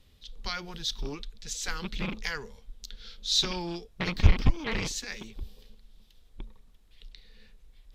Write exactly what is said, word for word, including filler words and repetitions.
by what is called the sampling error. So we can probably say